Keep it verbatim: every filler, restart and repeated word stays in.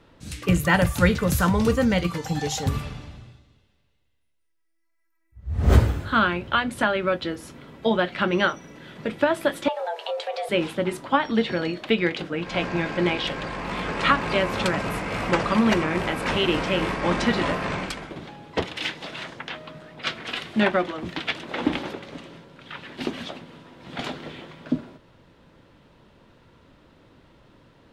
Is that a freak or someone with a medical condition? Hi, I'm Sally Rogers. All that coming up. But first let's take a look into a disease that is quite literally, figuratively taking over the nation. Pap-Des-Tourette's, more commonly known as T D T or T D T. No problem.